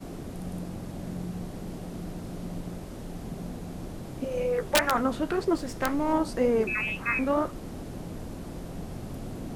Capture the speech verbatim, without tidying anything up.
Eh, bueno, nosotros nos estamos eh, manejando